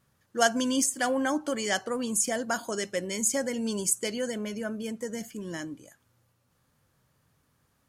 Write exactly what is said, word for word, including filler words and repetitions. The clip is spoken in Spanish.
Lo administra una autoridad provincial bajo dependencia del Ministerio de Medio Ambiente de Finlandia.